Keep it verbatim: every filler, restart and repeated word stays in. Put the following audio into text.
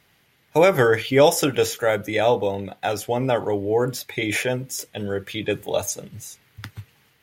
However, he also described the album as one that rewards patience and repeated lessons.